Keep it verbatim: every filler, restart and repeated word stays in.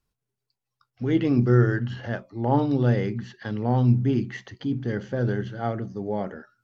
Wading birds have long legs and long beaks to keep their feathers out of the water.